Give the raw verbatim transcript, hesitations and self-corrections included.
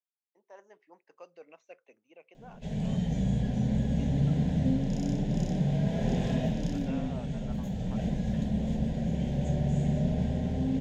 أنت لازم في يوم تقدّر نَفْسك تقديرة كده عشان تعرف فده ده اللي أنا أنصحك بيه.